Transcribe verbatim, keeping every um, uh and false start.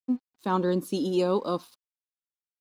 founder and C E O of